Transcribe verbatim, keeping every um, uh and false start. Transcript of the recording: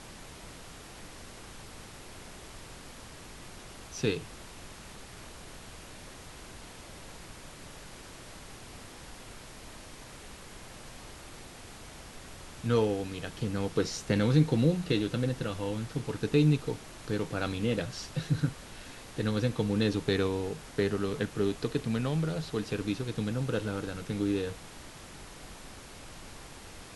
Sí. No, mira que no, pues tenemos en común que yo también he trabajado en soporte técnico, pero para mineras. Tenemos en común eso, pero, pero lo- el producto que tú me nombras o el servicio que tú me nombras, la verdad no tengo idea.